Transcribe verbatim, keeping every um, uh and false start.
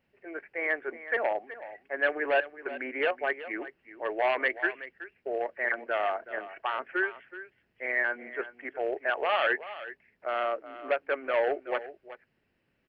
in the stands and film, and then we let the media, like you, or lawmakers, or and uh, and sponsors, and just people at large, uh, let them know what